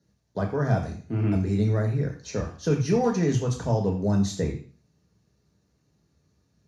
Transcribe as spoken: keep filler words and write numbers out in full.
like we're having, mm-hmm. a meeting right here. Sure. So Georgia is what's called a one state.